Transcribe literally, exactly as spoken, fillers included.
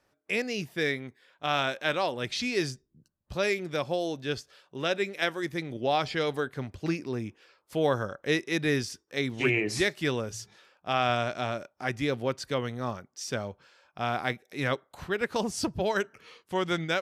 anything uh, at all. Like, she is playing the whole just letting everything wash over completely for her. It, it is a Jeez. ridiculous uh, uh, idea of what's going on. So, uh, I you know, critical support for the net.